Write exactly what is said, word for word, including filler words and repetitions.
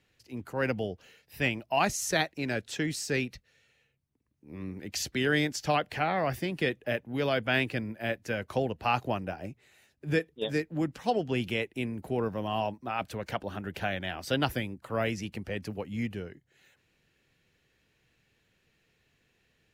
incredible thing. I sat in a two-seat mm, experience type car, I think, at, at Willowbank and at uh, Calder Park one day that yep. that would probably get in quarter of a mile up to a couple of hundred K an hour. So nothing crazy compared to what you do.